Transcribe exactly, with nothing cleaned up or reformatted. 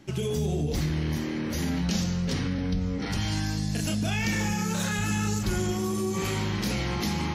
door.